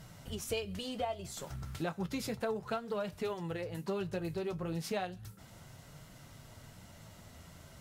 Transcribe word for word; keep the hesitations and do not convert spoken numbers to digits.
y se viralizó. La justicia está buscando a este hombre en todo el territorio provincial.